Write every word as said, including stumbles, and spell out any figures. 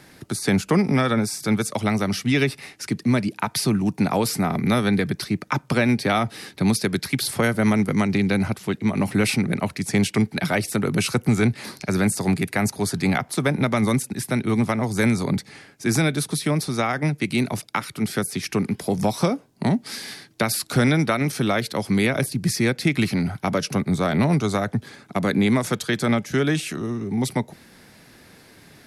bis zehn Stunden, ne, dann ist, dann wird es auch langsam schwierig. Es gibt immer die absoluten Ausnahmen, ne, wenn der Betrieb abbrennt, ja, dann muss der Betriebsfeuerwehrmann, wenn man den dann hat, wohl immer noch löschen, wenn auch die zehn Stunden erreicht sind oder überschritten sind. Also wenn es darum geht, ganz große Dinge abzuwenden, aber ansonsten ist dann irgendwann auch Sense. Und es ist in der Diskussion zu sagen, wir gehen auf achtundvierzig Stunden pro Woche. Ne? Das können dann vielleicht auch mehr als die bisher täglichen Arbeitsstunden sein. Ne? Und da sagen Arbeitnehmervertreter natürlich, äh, muss man gucken.